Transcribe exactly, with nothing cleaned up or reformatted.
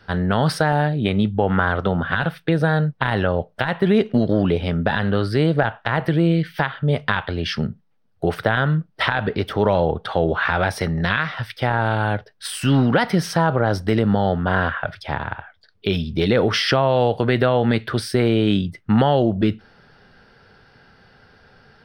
الناس یعنی با مردم حرف بزن، علی قدر عقولهم، به اندازه و قدر فهم عقلشون. گفتم طبع تو را تا هوس نحو کرد، صورت صبر از دل ما محو کرد. ای دل عشاق به دام تو صید، ما به